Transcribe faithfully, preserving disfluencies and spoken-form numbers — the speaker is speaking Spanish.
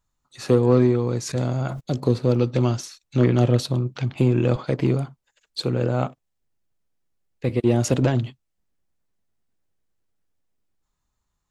ese odio, ese acoso de los demás. No hay una razón tangible, objetiva. Solo era, te querían hacer daño.